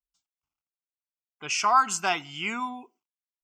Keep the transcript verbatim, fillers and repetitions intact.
The shards that you